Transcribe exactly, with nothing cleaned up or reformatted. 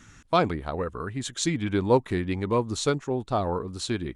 Finally, however, he succeeded in locating above the central tower of the city.